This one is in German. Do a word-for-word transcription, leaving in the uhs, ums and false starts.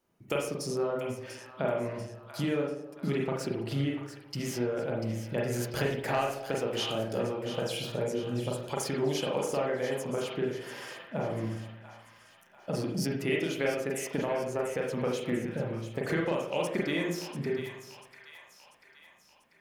dass sozusagen ähm, hier über die Praxeologie diese, ähm, ja, dieses Prädikat besser beschreibt. Also beispielsweise die praxeologische Aussage wäre jetzt zum Beispiel, ähm, also synthetisch wäre das jetzt genau gesagt, ja zum Beispiel, ähm, der Körper ist ausgedehnt, indem